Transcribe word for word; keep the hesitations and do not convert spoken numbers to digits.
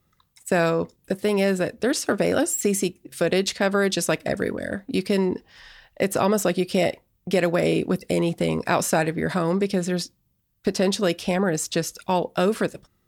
So the thing is that there's surveillance, C C footage coverage is like everywhere. You can, it's almost like you can't get away with anything outside of your home because there's potentially cameras just all over the place.